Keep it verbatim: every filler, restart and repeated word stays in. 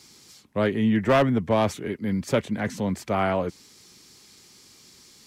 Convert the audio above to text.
right? And you're driving the bus in such an excellent style.